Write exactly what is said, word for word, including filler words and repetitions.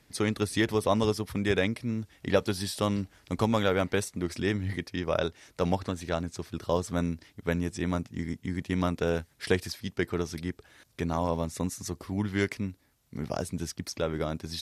so interessiert, was andere so von dir denken. Ich glaube, das ist dann, dann kommt man, glaube ich, am besten durchs Leben irgendwie, weil da macht man sich gar nicht so viel draus, wenn, wenn jetzt jemand, irgendjemand äh, schlechtes Feedback oder so gibt. Genau, aber ansonsten so cool wirken, ich weiß nicht, das gibt es, glaube ich, gar nicht. Das ist